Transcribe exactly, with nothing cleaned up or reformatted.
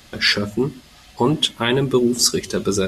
erschaffen und einen Berufsrichter besetzen.